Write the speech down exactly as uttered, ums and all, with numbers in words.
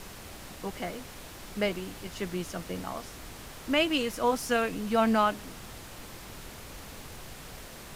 Okay, maybe it should be something else. Maybe it's also you're not